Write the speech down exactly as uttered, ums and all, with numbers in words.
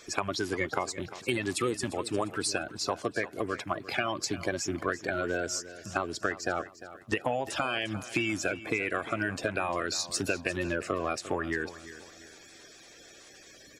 is how much is it going to cost me? And it's really simple. It's one percent. So I'll flip back over to my account so you can kind of see the breakdown of this, how this breaks out. The all-time fees I've paid are one hundred ten dollars since I've been in there for the last four years.